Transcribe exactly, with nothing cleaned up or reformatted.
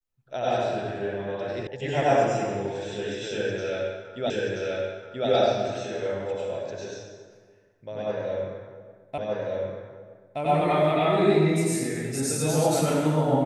absolutely right, Mark. Like if, if you haven't seen The Watcher, you should. Uh, you uh, you absolutely should go and watch it. Like just my um my um. I, I, I really need to. There's, there's also another one